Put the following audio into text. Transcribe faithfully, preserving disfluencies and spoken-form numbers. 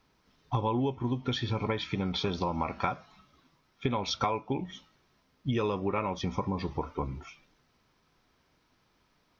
Avalua productes i serveis financers del mercat, fent els càlculs i elaborant els informes oportuns.